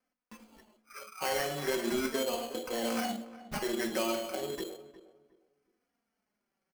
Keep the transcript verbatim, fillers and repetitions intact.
I am the leader of the caravan till the dark night.